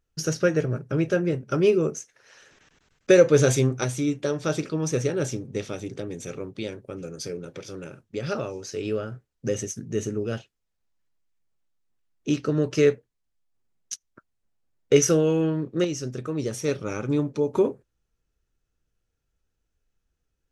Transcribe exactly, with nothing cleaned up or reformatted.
gusta Spider-Man, a mí también, amigos. Pero pues así, así tan fácil como se hacían, así de fácil también se rompían cuando, no sé, una persona viajaba o se iba de ese, de ese lugar. Y como que eso me hizo, entre comillas, cerrarme un poco